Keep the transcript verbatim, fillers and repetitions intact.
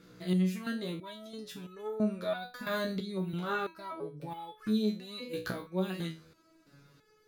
Enjura negwa nyingi munonga kandi omwaka ogwahwaire ekagwa